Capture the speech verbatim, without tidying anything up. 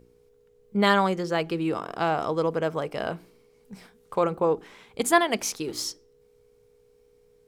not only does that give you a, a little bit of like a quote unquote, it's not an excuse.